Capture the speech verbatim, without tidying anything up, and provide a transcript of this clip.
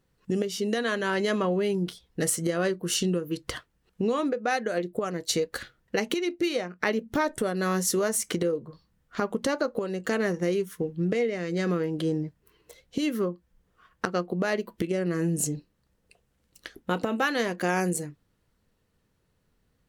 Nimeshindana na wanyama wengi na sijawahi kushindwa vita. Ng'ombe bado alikuwa anacheka, lakini pia alipatwa na wasiwasi kidogo. Hakutaka kuonekana dhaifu mbele ya wanyama wengine. Hivyo akakubali kupigana na nzi. Mapambano yakaanza.